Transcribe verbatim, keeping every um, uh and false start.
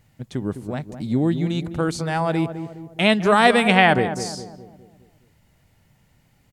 to reflect your unique personality and driving habits.